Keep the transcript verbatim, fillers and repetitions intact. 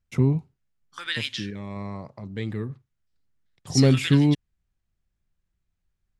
Show, Rebel ça Ridge. c'est un, un banger. C'est Truman Rebel Show, Ridge.